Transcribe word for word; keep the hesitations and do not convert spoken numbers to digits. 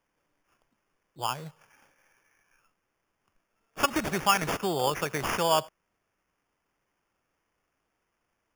Lie? Some kids do fine in school. It's like they show up